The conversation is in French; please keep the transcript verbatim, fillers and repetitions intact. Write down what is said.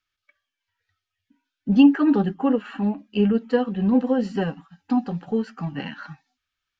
Nicandre de Colophon est l'auteur de nombreuses œuvres, tant en prose qu'en vers.